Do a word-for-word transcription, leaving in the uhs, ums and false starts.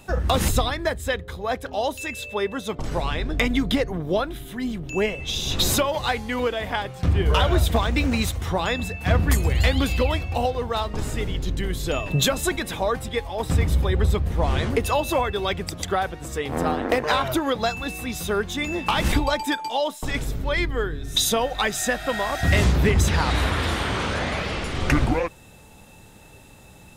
A sign that said collect all six flavors of Prime and you get one free wish. So I knew what I had to do. I was finding these Primes everywhere and was going all around the city to do so. Just like it's hard to get all six flavors of Prime, it's also hard to like and subscribe at the same time. And after relentlessly searching, I collected all six flavors. So I set them up and this happened. Congrats.